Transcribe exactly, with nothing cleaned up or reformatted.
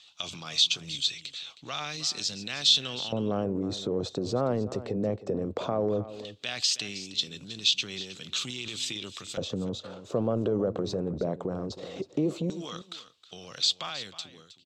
of Maestro Music. Rise is a national online resource designed to connect and empower backstage and administrative and creative theater professionals from underrepresented backgrounds. If you work or aspire to work